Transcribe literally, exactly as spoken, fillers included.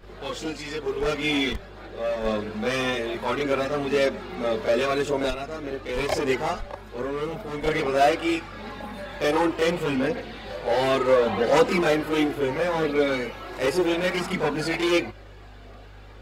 personal चीज़ें बोलूँगा कि आ, मैं रिकॉर्डिंग कर रहा था, मुझे पहले वाले शो में आना था, मेरे पेरेंट्स से देखा और उन्होंने फ़ोन करके बताया कि टेन ऑन टेन फिल्म है और बहुत ही माइंड ब्लोइंग फिल्म है और ऐसी फिल्म है कि इसकी पब्लिसिटी एक